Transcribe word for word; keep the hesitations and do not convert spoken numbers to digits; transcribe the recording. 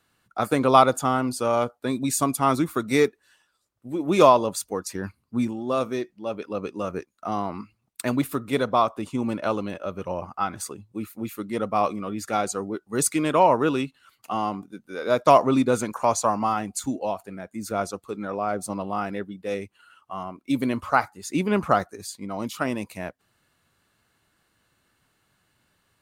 I think a lot of times, uh, think we sometimes we forget. We, we all love sports here. We love it, love it, love it, love it. Um, and we forget about the human element of it all. Honestly, we we forget about, you know, these guys are w- risking it all. Really, um, th- th- that thought really doesn't cross our mind too often. That these guys are putting their lives on the line every day, um, even in practice, even in practice. You know, in training camp.